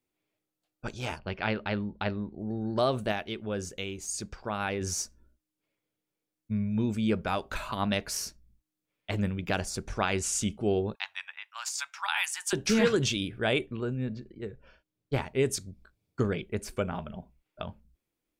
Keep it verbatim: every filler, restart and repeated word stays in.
but yeah, like I I I love that it was a surprise movie about comics, and then we got a surprise sequel, and then a surprise, it's a trilogy, yeah. right? Yeah, it's great. It's phenomenal. So